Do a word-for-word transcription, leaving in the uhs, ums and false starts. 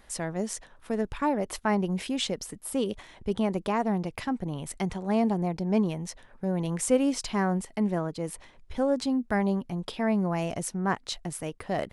service for the pirates, finding few ships at sea, began to gather into companies and to land on their dominions, ruining cities, towns, and villages, pillaging, burning, and carrying away as much as they could.